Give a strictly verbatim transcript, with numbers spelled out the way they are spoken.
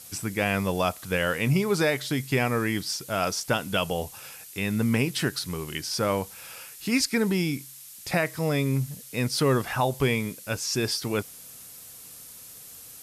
is the guy on the left there, and he was actually Keanu Reeves' uh, stunt double in the Matrix movies. So he's going to be tackling and sort of helping assist with